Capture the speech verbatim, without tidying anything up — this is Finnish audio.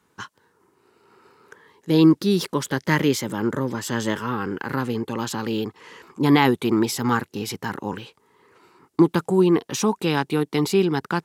Vein kiihkosta tärisevän rouva Sazeran ravintolasaliin ja näytin, missä markiisitar oli. Mutta kuin sokeat, joiden silmät